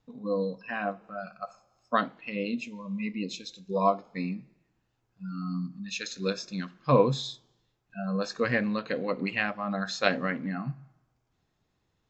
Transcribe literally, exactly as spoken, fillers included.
will have uh, a front page, or maybe it's just a blog theme, um, and it's just a listing of posts. Uh, let's go ahead and look at what we have on our site right now.